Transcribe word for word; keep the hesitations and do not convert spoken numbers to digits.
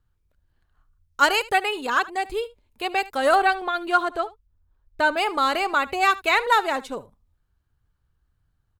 અરે, તને યાદ નથી કે મેં કયો રંગ માંગ્યો હતો? તમે મારે માટે આ કેમ લાવ્યા છો?